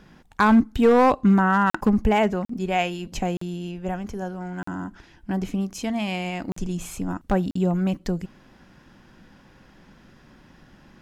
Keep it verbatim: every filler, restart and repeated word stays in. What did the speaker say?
ampio ma completo, direi, ci hai veramente dato una, una definizione utilissima. Poi io ammetto che